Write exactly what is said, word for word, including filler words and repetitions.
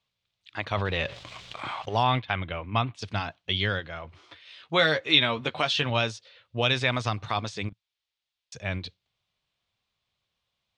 I covered it a long time ago, months, if not a year ago, where, you know, the question was, what is Amazon promising? And